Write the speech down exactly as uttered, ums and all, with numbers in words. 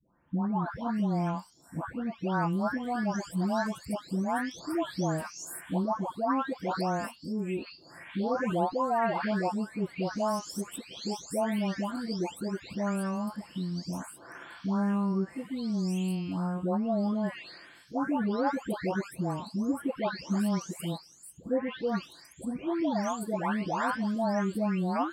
너무 아팠네요. 앞으로도 안녕 생각하고 변하고 싶었지만 참았어요. 너무 걱정하기보다 이 이거를 먹어야 이걸 먹을 수 있어서 굵직굵직 기다리면서 한국 목소리 들어요 하셨습니다. 와, 이 수준이 아, 너무 오늘 완전 놀라겠다 그렇죠. 이렇게까지 변해가지고 그래도 좀 괜찮네요. 이제 많이 나아졌네요 이제는요.